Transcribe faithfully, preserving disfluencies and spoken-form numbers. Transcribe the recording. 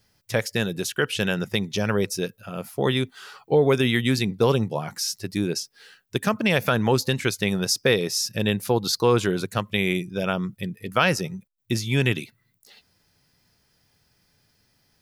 text in a description and the thing generates it uh, for you, or whether you're using building blocks to do this. The company I find most interesting in this space, and in full disclosure is a company that I'm in advising, is Unity.